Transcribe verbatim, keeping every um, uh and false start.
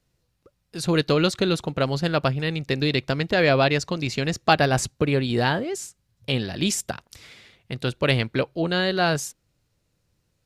sobre todo los que los compramos en la página de Nintendo directamente, había varias condiciones para las prioridades en la lista. Entonces, por ejemplo, una de las